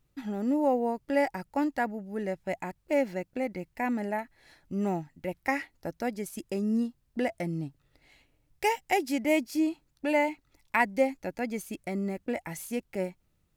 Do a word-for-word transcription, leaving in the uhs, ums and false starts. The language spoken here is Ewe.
Hlɔ̃nuwɔwɔ kple akɔntabubu le ƒe akpe eve kple ɖeka me la nɔ ɖeka tɔtɔ dzesi enyi kple ene, ke edzi ɖe edzi kple ade tɔtɔ dzesi ene kple asieke.